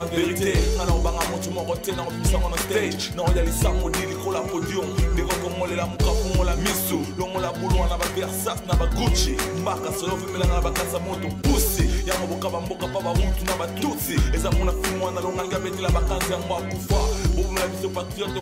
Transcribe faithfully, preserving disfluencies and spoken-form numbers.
vérité, alors banga moto mon côté dans puissant on stage. Non y'a les samos dit les la podium, des comme les la muka pour la miso, l'homme la boulot on a Versace na ba Gucci, mbaka solo fait melanga ba kasa moto pussy, y'a mon boka mboka pa ba route na ba tutsi, et ça mon a filmé na longa beti la vacances en moi kufa, pour la vie patriote.